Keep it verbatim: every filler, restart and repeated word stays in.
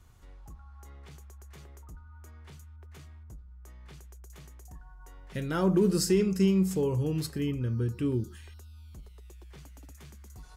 And now do the same thing for home screen number two.